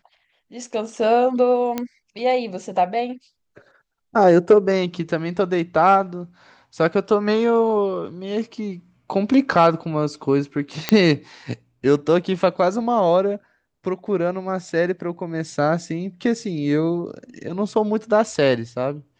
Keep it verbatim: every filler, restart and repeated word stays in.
Descansando. E aí, você tá bem? Ah, eu tô bem aqui, também tô deitado. Só que eu tô meio, meio que complicado com umas coisas, porque eu tô aqui faz quase uma hora procurando uma série pra eu começar, assim, porque assim, eu, eu não sou muito da série, sabe?